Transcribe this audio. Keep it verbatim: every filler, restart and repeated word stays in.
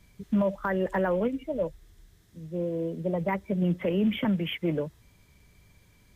לסמוך על, על ההורים שלו, ו, ולדעת שהם נמצאים שם בשבילו.